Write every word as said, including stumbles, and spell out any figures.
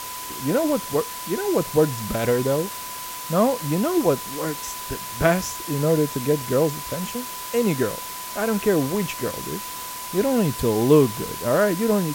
You know what wor you know what works better though? No, you know what works the best in order to get girls' attention? Any girl. I don't care which girl, dude. You don't need to look good, alright? You don't need